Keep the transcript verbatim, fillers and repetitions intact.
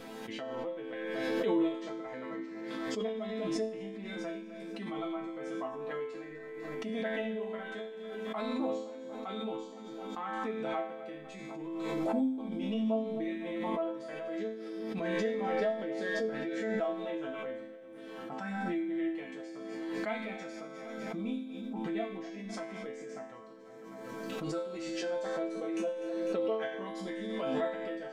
पैशाबरोबर ते पाहिजे, एवढं लक्षात राहायला पाहिजे. सो दॅट माझी कन्सेप्ट ही क्लिअर झाली की मला माझे पैसे पाडून ठेवायचे नाही. किती टक्क्यांनी ग्रो करायचे? ऑलमोस्ट ऑलमोस्ट आठ ते दहा टक्क्यांची ग्रोथ खूप मिनिमम बेर मिनिमम मला दिसायला पाहिजे, म्हणजे माझ्या पैशाचं व्हॅल्युएशन डाऊन नाही झालं पाहिजे. आता यात वेगवेगळे कॅच असतात. काय कॅच असतात? मी कुठल्या गोष्टींसाठी पैसे साठवतो. जर तुम्ही शिक्षणाचा खर्च बघितला तर तो अप्रॉक्सिमेटली पंधरा टक्क्याच्या